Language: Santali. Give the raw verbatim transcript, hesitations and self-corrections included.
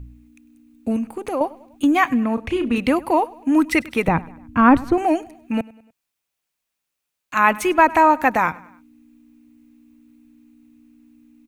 ᱩᱱᱠᱩ ᱫᱚ ᱤᱧᱟᱹᱜ ᱱᱚᱛᱷᱤ ᱵᱤᱰᱟᱹᱣ ᱠᱚ ᱢᱩᱪᱟᱹᱫ ᱠᱮᱫᱟ ᱟᱨ ᱥᱩᱢᱩᱝ ᱟᱨᱡᱤ ᱵᱟᱛᱟᱣ ᱟᱠᱟᱫᱟ ᱾